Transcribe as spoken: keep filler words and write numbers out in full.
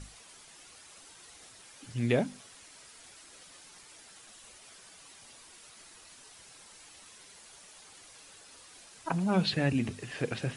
¿Ya? Ah, o sea, lit- o sea,